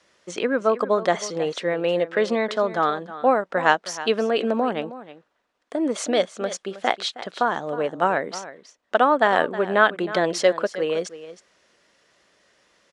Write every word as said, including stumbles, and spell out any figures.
his irrevocable destiny to remain a prisoner till dawn, or, perhaps, even late in the morning. Then the smith must be fetched to file away the bars. But all that would not be done so quickly as